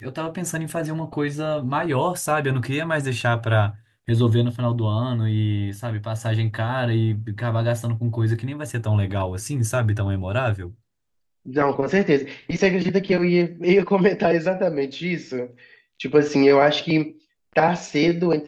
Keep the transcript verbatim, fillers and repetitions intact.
eu tava pensando em fazer uma coisa maior, sabe? Eu não queria mais deixar pra resolver no final do ano e, sabe, passagem cara e acabar gastando com coisa que nem vai ser tão legal assim, sabe? Tão memorável. Não, com certeza. E você acredita que eu ia, ia comentar exatamente isso? Tipo assim, eu acho que tá cedo